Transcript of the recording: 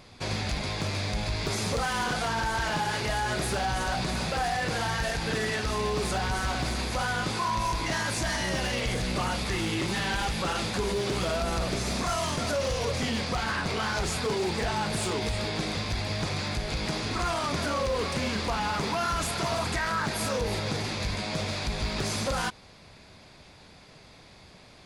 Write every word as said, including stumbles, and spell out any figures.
Brava ragazza, bella e pelosa, fammi piacere, fatti a fanculo. Pronto chi parla sto cazzo? Pronto chi parla sto cazzo? Bra-